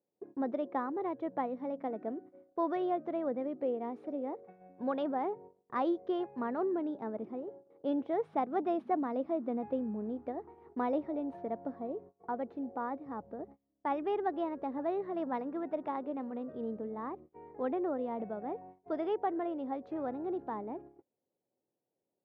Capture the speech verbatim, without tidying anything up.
மதுரை காமராஜர் பல்கலைக்கழகம் புவியியல் துறை உதவி பேராசிரியர் முனைவர் ஐ கே மனோன்மணி அவர்கள் இன்று சர்வதேச மலைகள் தினத்தை முன்னிட்டு மலைகளின் சிறப்புகள், அவற்றின் பாதுகாப்பு, பல்வேறு வகையான தகவல்களை வழங்குவதற்காக நம்முடன் இணைந்துள்ளார். உடன் உரையாடுபவர் புதுகை பண்பலை நிகழ்ச்சி ஒருங்கிணைப்பாளர்